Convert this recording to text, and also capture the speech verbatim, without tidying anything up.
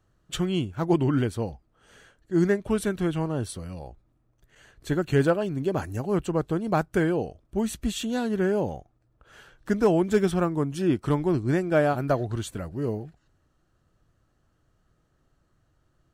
청이 하고 놀래서 은행 콜센터에 전화했어요. 제가 계좌가 있는 게 맞냐고 여쭤봤더니 맞대요. 보이스피싱이 아니래요. 근데 언제 개설한 건지 그런 건 은행 가야 한다고 그러시더라고요.